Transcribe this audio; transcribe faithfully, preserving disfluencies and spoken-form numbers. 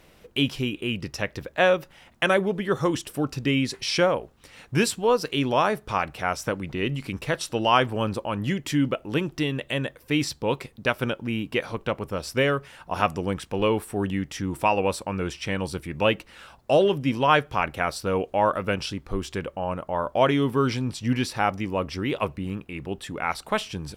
aka Detective Ev, and I will be your host for today's show. This was a live podcast that we did. You can catch the live ones on YouTube, LinkedIn, and Facebook. Definitely get hooked up with us there. I'll have the links below for you to follow us on those channels if you'd like. All of the live podcasts, though, are eventually posted on our audio versions. You just have the luxury of being able to ask questions